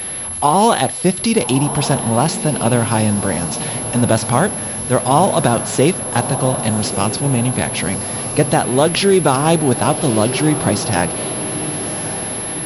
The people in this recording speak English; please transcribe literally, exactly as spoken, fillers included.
all at fifty to eighty percent less than other high-end brands. And the best part? They're all about safe, ethical, and responsible manufacturing. Get that luxury vibe without the luxury price tag.